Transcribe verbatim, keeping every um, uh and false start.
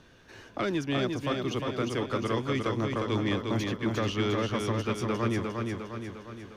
Ale nie zmienia to faktu, że potencjał kadrowy i tak naprawdę umiejętności piłkarzy Lecha są zdecydowanie